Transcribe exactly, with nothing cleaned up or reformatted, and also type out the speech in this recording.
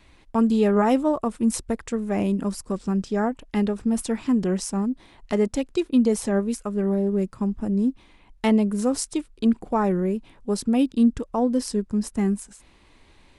On the arrival of Inspector Vane of Scotland Yard and of Mister Henderson, a detective in the service of the railway company, an exhaustive inquiry was made into all the circumstances.